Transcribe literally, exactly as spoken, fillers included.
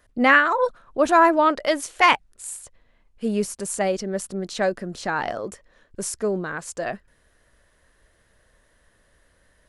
Now, what I want is facts, he used to say to Mister Machoakumchild, the schoolmaster.